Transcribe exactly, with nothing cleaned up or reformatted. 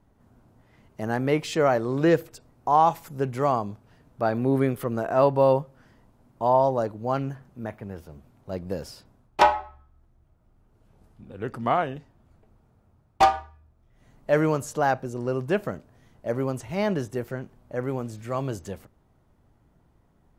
And I make sure I lift off the drum by moving from the elbow all like one mechanism, like this. Look at mine. Everyone's slap is a little different. Everyone's hand is different. Everyone's drum is different.